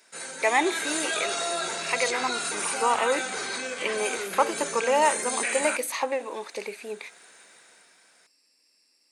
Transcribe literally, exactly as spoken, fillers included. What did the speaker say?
كمان في الحاجة اللي انا ملاحظاها قوي ان فترة الكلية زي ما قلت لك اصحابي بيبقوا مختلفين.